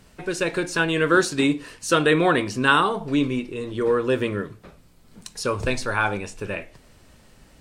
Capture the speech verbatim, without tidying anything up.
Campus at Kutztown University Sunday mornings. Now we meet in your living room. So thanks for having us today.